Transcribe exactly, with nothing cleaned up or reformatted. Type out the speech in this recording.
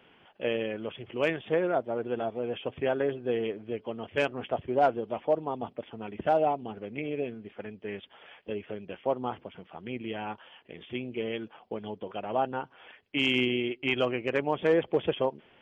eh, los influencers, a través de las redes sociales, de, de conocer nuestra ciudad de otra forma, más personalizada, más venir en diferentes, de diferentes formas, pues en familia, en single o en autocaravana, y, y lo que queremos es, pues eso,